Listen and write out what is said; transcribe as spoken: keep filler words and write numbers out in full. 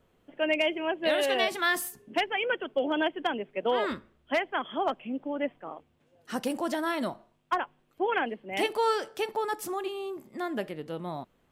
よろしくお願いします。よろしくお願いします。林さん、今ちょっとお話してたんですけど、うん、林さん、歯は健康ですか？歯健康じゃないの。あら、そうなんですね。健康、健康なつもりなんだけれども、